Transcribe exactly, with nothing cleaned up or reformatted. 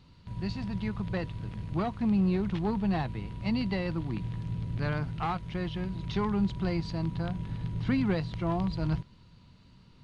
This is the Duke of Bedford, welcoming you to Woburn Abbey any day of the week. There are art treasures, a children's play centre, three restaurants and a